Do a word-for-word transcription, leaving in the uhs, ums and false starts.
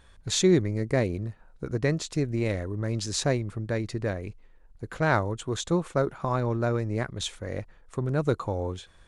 Assuming, again, that the density of the air remains the same from day to day, the clouds will still float high or low in the atmosphere from another cause.